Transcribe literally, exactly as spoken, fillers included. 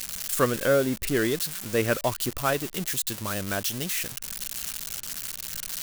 From an early period, they had occupied and interested my imagination.